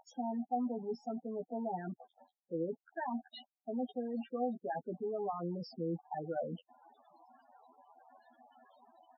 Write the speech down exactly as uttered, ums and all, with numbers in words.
Chan fumbled with something at the lamp. It cracked, and the carriage rolled rapidly along the smooth high road.